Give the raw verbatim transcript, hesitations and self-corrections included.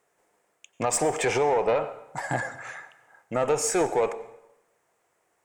На слух тяжело, да? Надо ссылку от